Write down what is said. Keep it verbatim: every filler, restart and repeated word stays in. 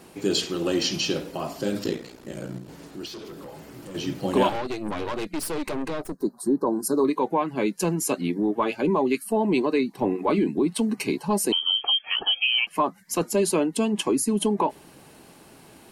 this relationship authentic and reciprocal, as you point out. 我認為我哋必須更加積極主動，使到呢個關係真實而互惠。喺貿易方面，我哋同委員會中的其他成法實際上將取消中國